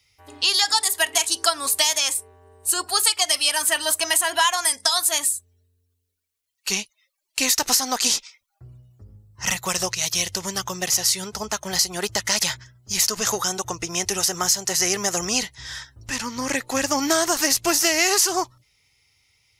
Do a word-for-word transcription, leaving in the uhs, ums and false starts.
Y luego desperté aquí con ustedes. Supuse que debieron ser los que me salvaron entonces. ¿Qué? ¿Qué está pasando aquí? Recuerdo que ayer tuve una conversación tonta con la señorita Kaya y estuve jugando con Pimiento y los demás antes de irme a dormir. Pero no recuerdo nada después de eso.